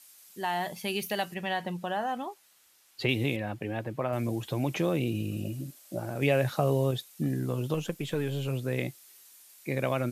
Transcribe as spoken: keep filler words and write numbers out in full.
La, seguiste la primera temporada, ¿no? Sí, sí, la primera temporada me gustó mucho y había dejado los dos episodios esos de que grabaron